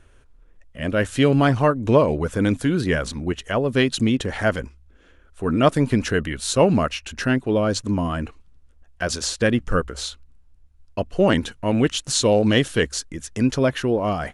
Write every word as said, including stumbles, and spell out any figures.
And I feel my heart glow with an enthusiasm which elevates me to heaven, for nothing contributes so much to tranquilize the mind as a steady purpose, a point on which the soul may fix its intellectual eye,